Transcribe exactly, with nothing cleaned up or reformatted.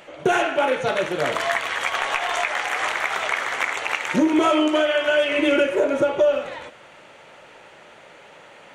Dan Barisan Nasional. Rumah-rumah yang lain ini oleh kerana siapa?